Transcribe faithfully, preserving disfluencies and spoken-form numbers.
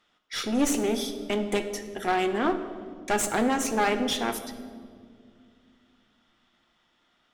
Schließlich entdeckt Rainer, dass Annas Leidenschaft